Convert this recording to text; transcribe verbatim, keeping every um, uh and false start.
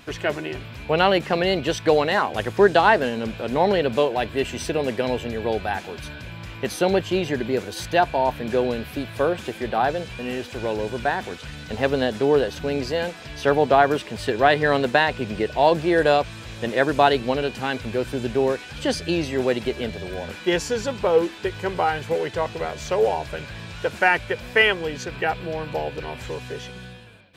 coming in? Well, not only coming in, just going out. Like if we're diving, in a, normally in a boat like this, you sit on the gunnels and you roll backwards. It's so much easier to be able to step off and go in feet first if you're diving than it is to roll over backwards. And having that door that swings in, several divers can sit right here on the back. You can get all geared up, then everybody one at a time can go through the door. It's just an easier way to get into the water. This is a boat that combines what we talk about so often, the fact that families have got more involved in offshore fishing.